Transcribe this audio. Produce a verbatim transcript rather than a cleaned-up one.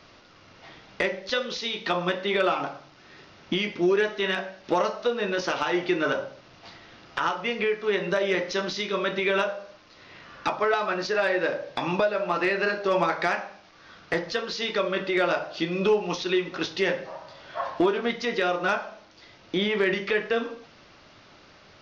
H M C കമ്മിറ്റികളാണ് ഈ പൂരത്തിന് പുറത്തു നിന്ന് സഹായിക്കുന്നത്. ആദ്യം കേട്ടു എന്താ ഈ എച്ച് എം സി കമ്മിറ്റികൾ. അപ്പോഴാണ് മനസ്സിലായത് അമ്പലം മതേതരത്വമാക്കാൻ എച്ച് എം സി കമ്മിറ്റികൾ ഹിന്ദു മുസ്ലിം ക്രിസ്ത്യൻ ഒരുമിച്ച് ചേർന്ന് ഈ വെടിക്കെട്ടും